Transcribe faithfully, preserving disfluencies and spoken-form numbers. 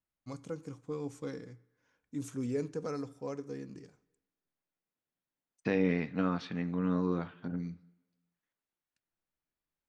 muestran que el juego fue influyente para los jugadores de hoy en día. Sí, no, sin ninguna duda. Em,